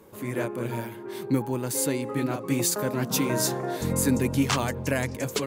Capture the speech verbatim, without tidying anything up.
काफी रैपर है मैं बोला सही बिना बेस करना चेज जिंदगी हार्ड ट्रैक एफर्ट